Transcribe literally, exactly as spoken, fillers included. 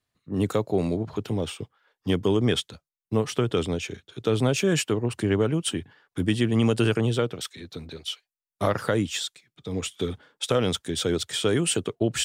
никакому Хатамасу не было места. Но что это означает? Это означает, что в русской революции победили не модернизаторские тенденции, а архаические. Потому что сталинский и Советский Союз – это общество